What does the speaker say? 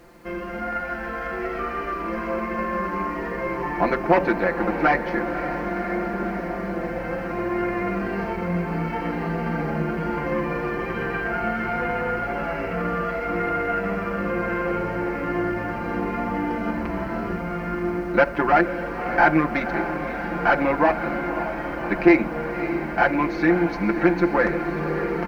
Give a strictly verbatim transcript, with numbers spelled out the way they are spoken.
On the quarterdeck of the flagship. Left to right, Admiral Beatty, Admiral Rutland, the King, Admiral Sims, and the Prince of Wales.